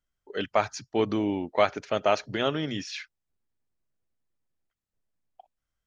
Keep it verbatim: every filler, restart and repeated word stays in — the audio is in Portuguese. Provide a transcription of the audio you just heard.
Ele participou do Quarteto Fantástico bem lá no início.